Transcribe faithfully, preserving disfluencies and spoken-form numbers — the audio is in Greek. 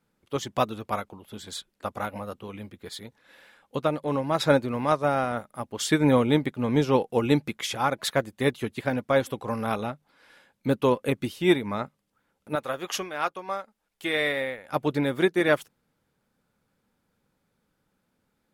τόσοι πάντοτε παρακολουθούσες τα πράγματα του Olympic εσύ, όταν ονομάσανε την ομάδα από Sydney Olympic, νομίζω Olympic Sharks, κάτι τέτοιο, και είχαν πάει στο Κρονάλα, με το επιχείρημα να τραβήξουμε άτομα και από την ευρύτερη αυτή